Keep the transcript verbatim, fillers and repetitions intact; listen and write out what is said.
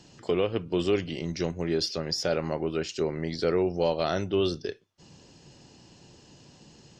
کلاه بزرگی این جمهوری اسلامی سر ما گذاشته و میگذاره و واقعا دزده.